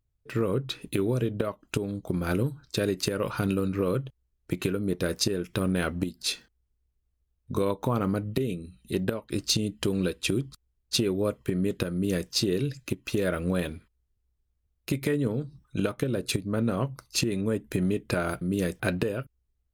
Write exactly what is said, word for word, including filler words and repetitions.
road iwoto idok tung kumalo calo icito Hanlon road pi kilomita acel tone abic. Go kona mading idok icingi tung lacuc ci iwot pi mita mia acel ki pyera angwen. Ki kenyo loke lacuc manok ci ingwec pi mita mia adek